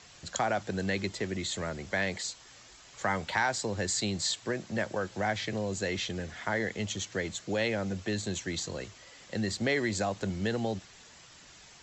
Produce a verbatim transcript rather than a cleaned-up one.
is caught up in the negativity surrounding banks. Crown Castle has seen Sprint network rationalization and higher interest rates weigh on the business recently, and this may result in minimal